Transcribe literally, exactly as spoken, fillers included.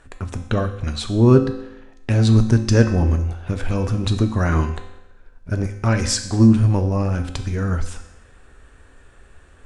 of the darkness would, as with the dead woman, have held him to the ground, and the ice glued him alive to the earth.